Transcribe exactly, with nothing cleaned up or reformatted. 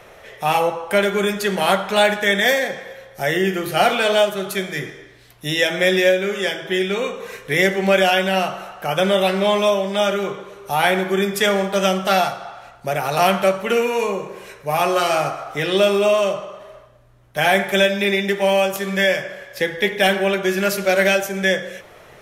ఆ ఒక్కడి గురించి మాట్లాడితేనే ఐదు సార్లు వెళ్లాల్సి వచ్చింది. ఈ ఎమ్మెల్యేలు ఎంపీలు రేపు మరి ఆయన కథన రంగంలో ఉన్నారు, ఆయన గురించే ఉంటదంతా. మరి అలాంటప్పుడు వాళ్ళ ఇళ్లల్లో ట్యాంకులన్నీ నిండిపోవాల్సిందే, సెప్టిక్ ట్యాంక్ వాళ్ళకి బిజినెస్ పెరగాల్సిందే.